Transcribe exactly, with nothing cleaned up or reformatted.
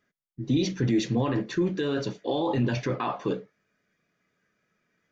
These produce more than two-thirds of all industrial output.